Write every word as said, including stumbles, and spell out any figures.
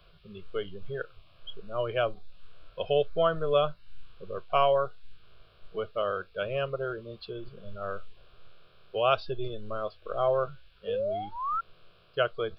in the equation here. So now we have the whole formula with our power, with our diameter in inches, and our velocity in miles per hour, and we calculate